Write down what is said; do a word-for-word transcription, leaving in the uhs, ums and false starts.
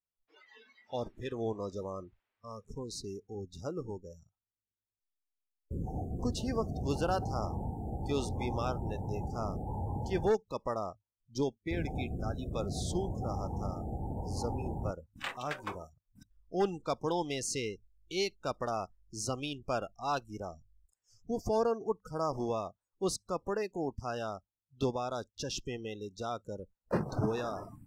और फिर वो नौजवान आंखों से ओझल हो गया। कुछ ही वक्त गुजरा था कि उस बीमार ने देखा कि वो कपड़ा जो पेड़ की डाली पर सूख रहा था जमीन पर आ गिरा। उन कपड़ों में से एक कपड़ा जमीन पर आ गिरा। वो फौरन उठ खड़ा हुआ, उस कपड़े को उठाया, दोबारा चश्मे में ले जाकर धोया